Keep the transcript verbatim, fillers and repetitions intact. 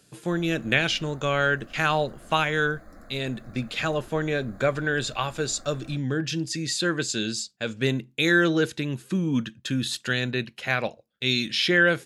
California National Guard, Cal Fire, and the California Governor's Office of Emergency Services have been airlifting food to stranded cattle. A sheriff